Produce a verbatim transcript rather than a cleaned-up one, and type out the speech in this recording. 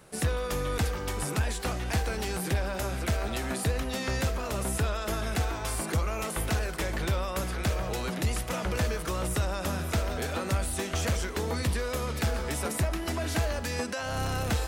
Знай, что это не зря, не весенняя полоса скоро растает, как лед. Улыбнись проблеме в глаза, и она сейчас же уйдет, и совсем небольшая беда.